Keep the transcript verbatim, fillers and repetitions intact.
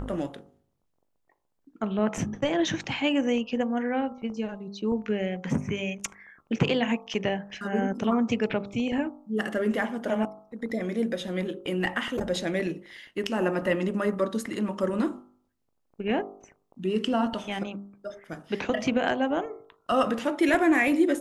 طماطم. الله، تصدقي انا شفت حاجه زي كده مره، فيديو على اليوتيوب، آه، بس آه، قلت ايه العك كده، طب انت فطالما انتي جربتيها. لا طب انت عارفه طالما انا بتحبي تعملي البشاميل ان احلى بشاميل يطلع لما تعمليه بميه برضه سلق المكرونه. بجد؟ بيطلع تحفه. يعني تحفه. بتحطي بقى لبن؟ اه بتحطي لبن عادي بس